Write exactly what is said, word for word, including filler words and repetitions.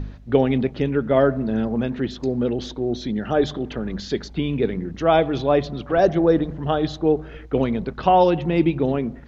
going into kindergarten and elementary school, middle school, senior high school, turning sixteen, getting your driver's license, graduating from high school, going into college maybe, going